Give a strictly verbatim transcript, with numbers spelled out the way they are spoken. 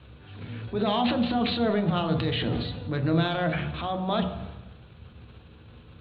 With often self-serving politicians, but no matter how much